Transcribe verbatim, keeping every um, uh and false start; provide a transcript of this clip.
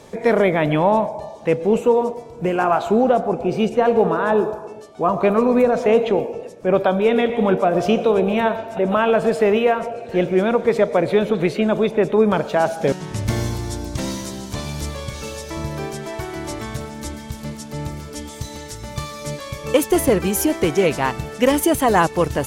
te regañó, te puso de la basura porque hiciste algo mal, o aunque no lo hubieras hecho, pero también él, como el padrecito, venía de malas ese día y el primero que se apareció en su oficina fuiste tú y marchaste. Este servicio te llega gracias a la aportación